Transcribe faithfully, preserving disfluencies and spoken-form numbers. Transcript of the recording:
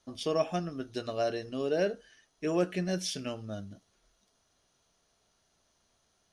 Ttruḥun medden ɣer yinurar iwakken ad snummen.